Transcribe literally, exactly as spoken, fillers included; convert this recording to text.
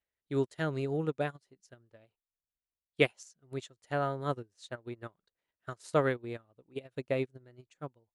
You will tell me all about it some day. Yes, and we shall tell our mothers, shall we not, how sorry we are that we ever gave them any trouble.